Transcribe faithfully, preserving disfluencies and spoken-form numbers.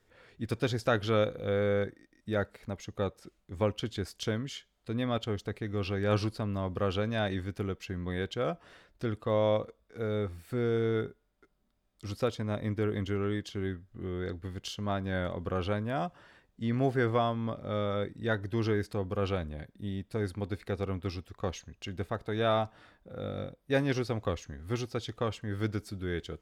I to też jest tak, że jak na przykład walczycie z czymś, to nie ma czegoś takiego, że ja rzucam na obrażenia i wy tyle przyjmujecie, tylko wy rzucacie na endure injury, czyli jakby wytrzymanie obrażenia i mówię wam, jak duże jest to obrażenie i to jest modyfikatorem do rzutu kośćmi, czyli de facto ja, ja nie rzucam kośćmi, wy rzucacie kośćmi, wy decydujecie o tym.